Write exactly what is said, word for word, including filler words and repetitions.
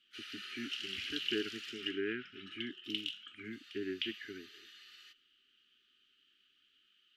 constituent une chapelle rectangulaire du où du et les écuries.